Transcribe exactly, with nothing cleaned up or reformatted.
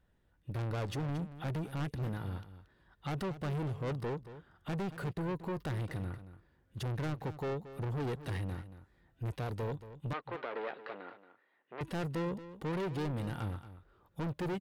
ᱰᱟᱸᱜᱟ ᱡᱩᱢᱤ ᱟᱹᱰᱤ ᱟᱸᱴ ᱢᱮᱱᱟᱜᱼᱟ᱾ ᱟᱫᱚ ᱯᱟᱹᱦᱤᱞ ᱦᱚᱲ ᱫᱚ ᱟᱹᱰᱤ ᱠᱷᱟᱹᱴᱩᱣᱟᱹ ᱠᱚ ᱛᱟᱦᱮᱸ ᱠᱟᱱᱟ, ᱡᱚᱸᱰᱨᱟ ᱠᱚᱠᱚ ᱨᱚᱦᱚᱭᱮᱫ ᱛᱟᱦᱮᱱᱟ᱾ ᱱᱮᱛᱟᱨ ᱫᱚ ᱵᱟᱠᱚ ᱫᱟᱲᱮᱭᱟᱜ ᱠᱟᱱᱟ᱾ ᱱᱮᱛᱟᱨ ᱫᱚ ᱯᱚᱲᱮ ᱜᱮ ᱢᱮᱱᱟᱜᱼᱟ, ᱩᱱᱛᱤᱨᱤᱡ